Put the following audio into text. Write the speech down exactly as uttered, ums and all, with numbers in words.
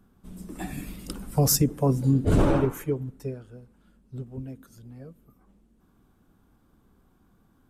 Você pode me pegar o filme Terra do Boneco de Neve?